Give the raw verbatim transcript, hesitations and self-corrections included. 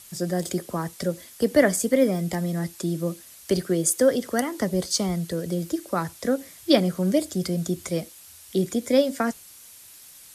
dal T quattro, che però si presenta meno attivo. Per questo il quaranta per cento del T quattro viene convertito in T tre. Il T tre infatti